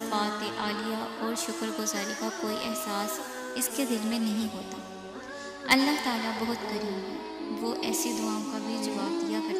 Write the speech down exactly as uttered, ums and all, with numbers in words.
फ़ात आलिया और शुक्रगुजारी का कोई एहसास इसके दिल में नहीं होता। अल्लाह ताला बहुत करीम है, वो ऐसी दुआओं का भी जवाब दिया करता है।